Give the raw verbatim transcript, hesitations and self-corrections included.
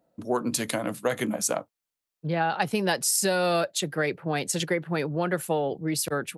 important to kind of recognize that. Yeah, I think that's such a great point. Such a great point. Wonderful research.